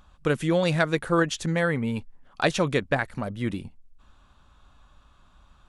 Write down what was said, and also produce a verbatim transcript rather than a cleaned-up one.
But if you only have the courage to marry me, I shall get back my beauty."